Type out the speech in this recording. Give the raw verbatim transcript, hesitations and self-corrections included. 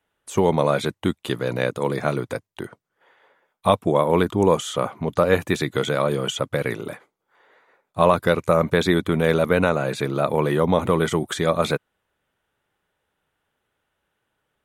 Suomalaiset tykkiveneet oli hälytetty. Apua oli tulossa, mutta ehtisikö se ajoissa perille? Alakertaan pesiytyneillä venäläisillä oli jo mahdollisuuksia asettaa.